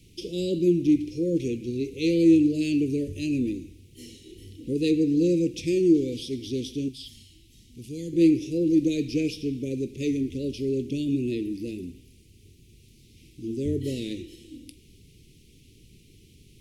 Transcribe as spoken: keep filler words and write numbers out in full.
all been deported to the alien land of their enemy, where they would live a tenuous existence before being wholly digested by the pagan culture that dominated them, and thereby